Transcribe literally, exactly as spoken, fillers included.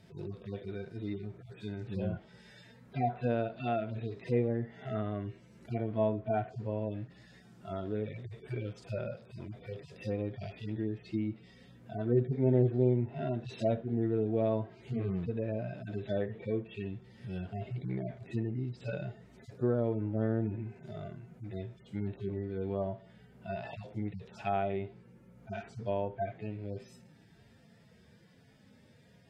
like the, the impressions. Yeah. Got to uh, visit Taylor um, out of all the basketball, and uh, really kudos to, to Taylor, Josh Andrews. He uh, really took me under his wing, uh, discipled me really well. He was a, a desired coach, and yeah. uh, he gave me opportunities to grow and learn, and um, they mentored me really well, uh, helping me to tie basketball back in with